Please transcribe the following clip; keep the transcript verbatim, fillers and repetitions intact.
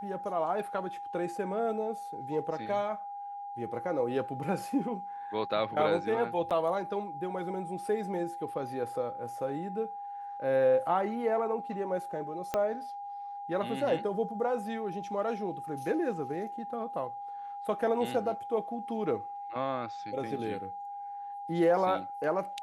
ia pra lá e ficava tipo três semanas, vinha pra Sim. cá, vinha pra cá não, ia pro Brasil, Voltava pro ficava um Brasil, tempo, né? voltava lá, então deu mais ou menos uns seis meses que eu fazia essa, essa ida. É, aí ela não queria mais ficar em Buenos Aires, e ela falou assim, ah, Uhum. então eu vou pro Brasil, a gente mora junto. Eu falei, beleza, vem aqui, tal, tal. Só que ela não se Uhum. adaptou à cultura Nossa, entendi. brasileira. E ela, Sim. ela